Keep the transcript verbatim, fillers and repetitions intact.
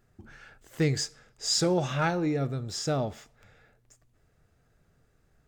thinks so highly of themselves